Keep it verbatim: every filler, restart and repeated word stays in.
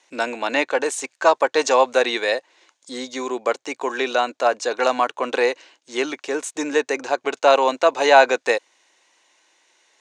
ನಂಗ್ ಮನೆ ಕಡೆ ಸಿಕ್ಕಾಪಟ್ಟೆ ಜವಾಬ್ದಾರಿ ಇವೆ. ಈಗ ಇವ್ರು ಬಡ್ತಿ ಕೊಡ್ಲಿಲ್ಲ ಅಂತ ಜಗಳ ಮಾಡ್ಕೊಂಡ್ರೆ ಎಲ್ ಕೆಲ್ಸದಿಂದ್ಲೇ ತೆಗ್ದ್ ಹಾಕ್ಬಿಡ್ತಾರೋ ಅಂತ ಭಯ ಆಗತ್ತೆ.